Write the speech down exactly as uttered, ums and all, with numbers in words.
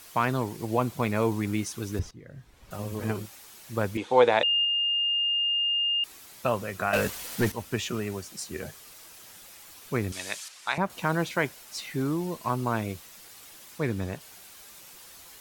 final one point oh release was this year. Oh, really? But before that, oh, they got it. Like officially, it was this year. Wait a minute. I have Counter-Strike two on my. Wait a minute.